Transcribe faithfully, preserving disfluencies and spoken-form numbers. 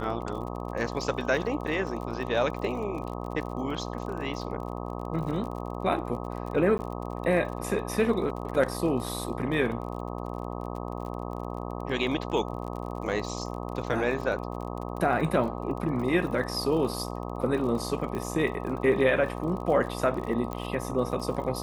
Não, não. É responsabilidade da empresa, inclusive ela que tem recursos pra fazer isso, né? Uhum, claro, pô. Eu lembro... É, você jogou Dark Souls, o primeiro? Joguei muito pouco, mas tô familiarizado. Tá, então, o primeiro Dark Souls, quando ele lançou pra P C, ele era tipo um port, sabe? Ele tinha sido lançado só pra console